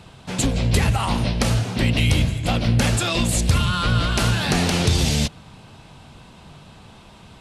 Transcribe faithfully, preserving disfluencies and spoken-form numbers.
Together beneath the metal sky.